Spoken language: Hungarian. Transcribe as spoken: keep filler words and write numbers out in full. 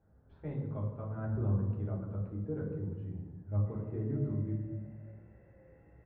Fényt kaptam, már tudom, hogy ki rakta ki. Török Józsi rakott ki egy YouTube